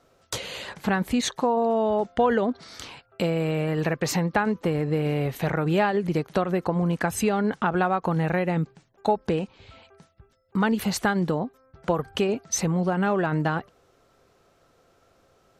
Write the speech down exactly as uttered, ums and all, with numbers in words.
Francisco Polo, el representante de Ferrovial, director de comunicación, hablaba con Herrera en COPE manifestando por qué se mudan a Holanda